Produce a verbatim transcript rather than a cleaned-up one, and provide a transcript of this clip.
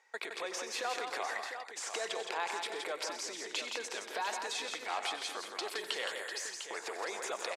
Marketplace and shopping cart. Schedule package pickups and see your cheapest and fastest shipping options from different carriers with rates up to